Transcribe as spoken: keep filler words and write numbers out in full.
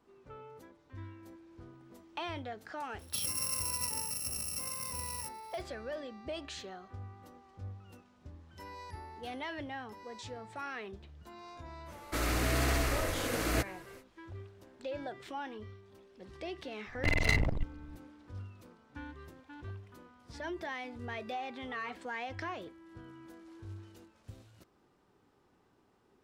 And a conch. It's a really big shell. You never know what you'll find. Horseshoe crab. They look funny, but they can't hurt you. Sometimes my dad and I fly a kite.